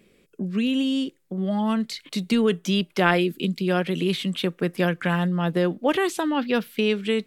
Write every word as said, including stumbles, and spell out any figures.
really want to do a deep dive into your relationship with your grandmother, what are some of your favorite